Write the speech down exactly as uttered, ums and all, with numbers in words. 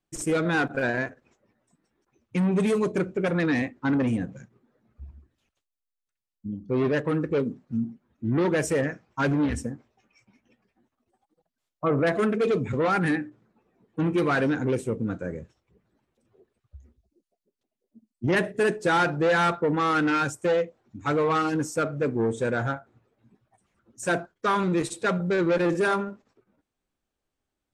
सेवा में आता है, इंद्रियों को तृप्त करने में आनंद नहीं आता है। तो ये वैकुंठ के लोग ऐसे हैं, आदमी ऐसे हैं। और वैकुंठ के जो भगवान हैं उनके बारे में अगले श्लोक में बताया गया, यत्र चाद्यापमानास्ते भगवान शब्द गोचरः सत्वं विष्टभ्य विरजम